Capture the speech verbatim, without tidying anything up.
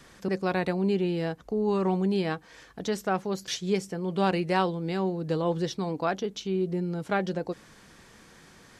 Declararea Unirii cu România. Acesta a fost și este nu doar idealul meu de la optzeci și nouă încoace, ci din frageda